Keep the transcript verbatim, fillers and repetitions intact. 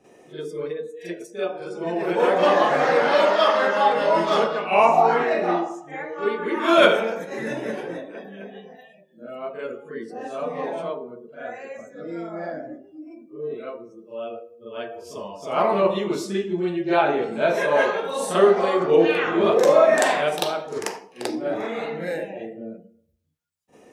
Just go ahead and take a step this moment. We took the offering. We, we good. No, I better preach because I'll get in trouble with the pastor. Amen. Ooh, that was a delightful song. So I don't know if you were sleepy when you got here, but that song certainly woke you up. That's my prayer. Amen. Amen.